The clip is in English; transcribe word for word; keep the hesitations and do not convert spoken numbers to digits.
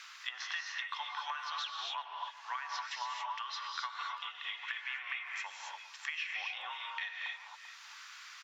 Instead, it compromises roll-up rice flour noodles covered in a gravy made from fish or eel and